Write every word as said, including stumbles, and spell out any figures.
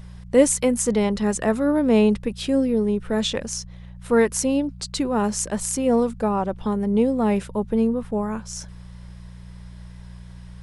This incident has ever remained peculiarly precious, for it seemed to us a seal of God upon the new life opening before us.